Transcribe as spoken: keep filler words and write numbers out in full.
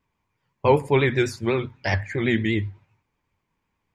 Hopefully this will actually be.